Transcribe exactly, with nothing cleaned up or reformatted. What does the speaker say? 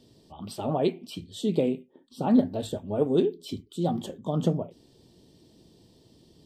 南省委前書記、省人大常委會前主任徐江聰為